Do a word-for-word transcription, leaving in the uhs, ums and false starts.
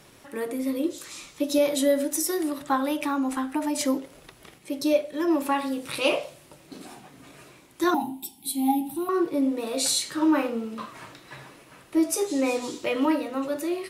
Là, désolée. Fait que je vais tout de suite vous reparler quand mon fer plat va être chaud. Fait que là, mon fer il est prêt. Donc, je vais aller prendre une mèche, quand même petite, mais ben, moyenne, on va dire.